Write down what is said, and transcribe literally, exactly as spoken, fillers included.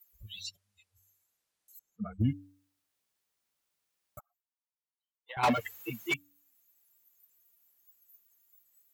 Maar nu? Ja, maar ik... ik